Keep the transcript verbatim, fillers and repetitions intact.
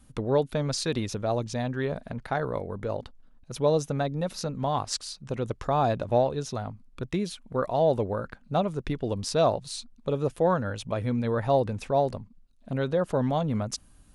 The world-famous cities of Alexandria and Cairo were built, as well as the magnificent mosques that are the pride of all Islam. But these were all the work, not of the people themselves, but of the foreigners by whom they were held in thraldom, and are therefore monuments